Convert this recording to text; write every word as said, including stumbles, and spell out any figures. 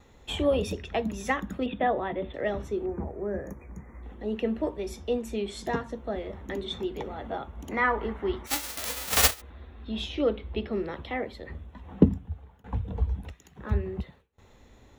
Sure, it's exactly spelled like this or else it will not work. And you can put this into starter player and just leave it like that. Now if we you should become that character. And